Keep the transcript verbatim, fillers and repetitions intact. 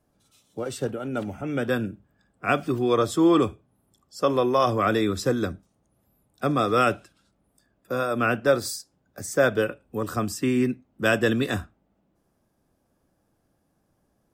وأشهد أن محمدا عبده ورسوله صلى الله عليه وسلم. أما بعد، فمع الدرس السابع والخمسين بعد المئة.